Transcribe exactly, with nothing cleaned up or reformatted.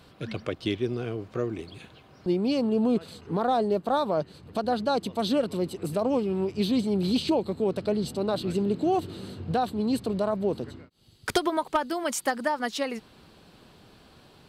Это потерянное управление. Имеем ли мы моральное право подождать и пожертвовать здоровьем и жизнью еще какого-то количества наших земляков, дав министру доработать? Кто бы мог подумать тогда в начале...